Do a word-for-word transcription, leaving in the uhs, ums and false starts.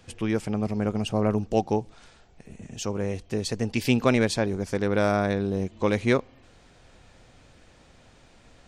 Estudio Fernando Romero, que nos va a hablar un poco eh, sobre este setenta y cinco aniversario que celebra el eh, colegio.